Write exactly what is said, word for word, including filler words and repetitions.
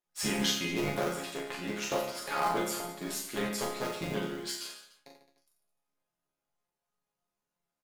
Sie entstehen, da sich der Klebstoff des Kabels vom Display zur Platine löst.